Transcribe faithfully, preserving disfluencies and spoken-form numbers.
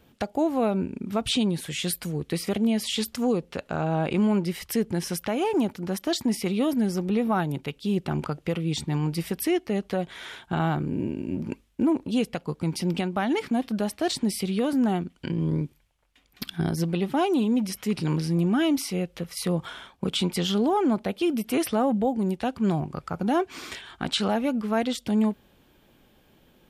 такого вообще не существует. То есть, вернее, существует иммунодефицитное состояние, это достаточно серьезные заболевания, такие там, как первичный иммунодефицит, это, ну, есть такой контингент больных, но это достаточно серьезное заболевания, ими действительно мы занимаемся, это все очень тяжело, но таких детей, слава богу, не так много. Когда человек говорит, что у него